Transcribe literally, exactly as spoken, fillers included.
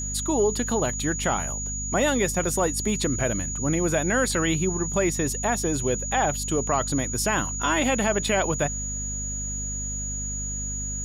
School to collect your child. My youngest had a slight speech impediment. When he was at nursery, he would replace his S's with F's to approximate the sound. I had to have a chat with the